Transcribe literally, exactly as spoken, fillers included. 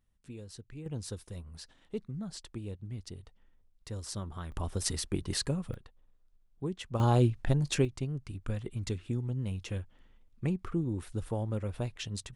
Fierce appearance of things, it must be admitted, till some hypothesis be discovered, which by penetrating deeper into human nature may prove the former affections to